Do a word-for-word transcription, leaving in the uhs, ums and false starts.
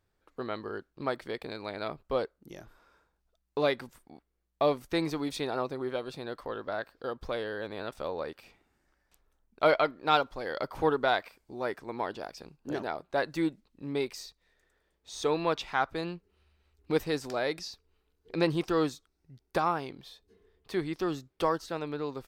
remember Mike Vick in Atlanta. But, yeah, like, of things that we've seen, I don't think we've ever seen a quarterback or a player in the N F L like a, a, not a player, a quarterback like Lamar Jackson right no. now. That dude makes so much happen with his legs, and then he throws dimes, too. He throws darts down the middle of the